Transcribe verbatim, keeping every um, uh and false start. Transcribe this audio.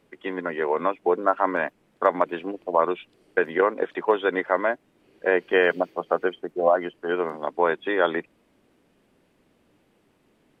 επικίνδυνο γεγονός. Μπορεί να είχαμε τραυματισμούς σοβαρούς παιδιών. Ευτυχώς δεν είχαμε ε, και μας προστατεύσε και ο Άγιος Περίοδος, να πω έτσι, αλήθεια.